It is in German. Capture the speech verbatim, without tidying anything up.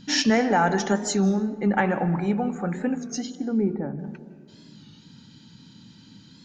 Schnellladestation in einer Umgebung von fünfzig Kilometern.